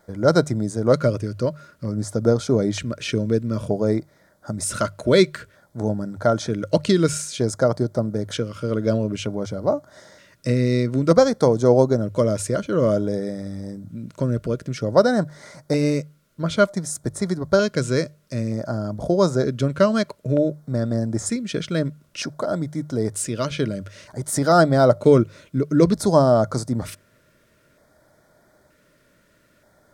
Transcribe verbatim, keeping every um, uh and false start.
לא ידעתי מי זה, לא הכרתי אותו, אבל מסתבר שהוא האיש שעומד מאחורי המשחק קווייק, והוא המנכ"ל של אוקילוס, שהזכרתי אותם בהקשר אחר לגמרי בשבוע שעבר, והוא מדבר איתו, ג'ו רוגן, על כל העשייה שלו, על כל מיני פרויקטים שהוא עבד עליהם. מה שאהבתי ספציפית בפרק הזה, הבחור הזה, ג'ון קרמק, הוא מהמהנדסים שיש להם תשוקה אמיתית ליצירה שלהם. היצירה היא מעל הכל, לא, לא בצורה כזאת מפתיעה,